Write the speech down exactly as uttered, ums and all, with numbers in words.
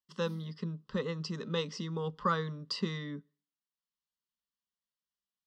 them you can put into that makes you more prone to